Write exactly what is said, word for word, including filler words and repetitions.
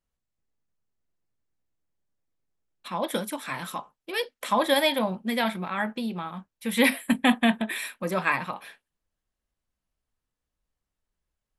陶喆就还好，因为陶喆那种那叫什么 R B 吗？就是我就还好。